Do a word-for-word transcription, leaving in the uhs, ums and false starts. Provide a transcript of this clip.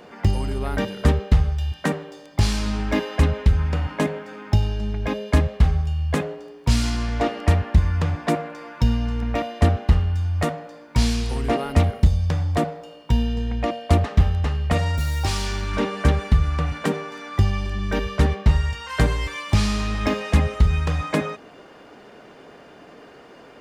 Audulander.